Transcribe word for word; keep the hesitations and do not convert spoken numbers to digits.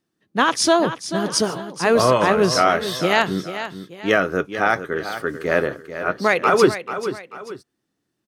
Not so, not so. Not so. Not so. I was, oh I was, gosh. Yeah, yeah, yeah. Yeah, the Packers, forget it. That's, right. I was, right, I was, right, I was.